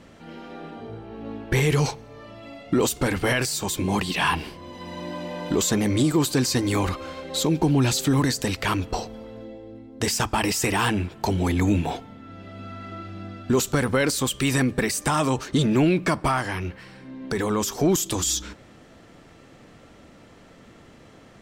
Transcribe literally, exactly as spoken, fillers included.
Pero los perversos morirán. Los enemigos del Señor son como las flores del campo. Desaparecerán como el humo. Los perversos piden prestado y nunca pagan, pero los justos